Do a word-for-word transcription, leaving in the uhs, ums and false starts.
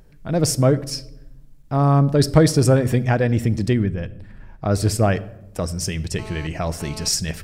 I never smoked. Um, those posters I don't think had anything to do with it. I was just like, doesn't seem particularly healthy to sniff